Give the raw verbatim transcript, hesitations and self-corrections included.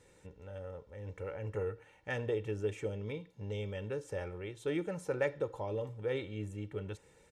uh, enter enter and it is uh, showing me name and the salary. So you can select the column, very easy to understand.